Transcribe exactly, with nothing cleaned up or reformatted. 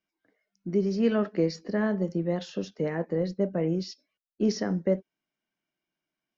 Dirigí l'orquestra de diversos teatres de París i Sant Petersburg.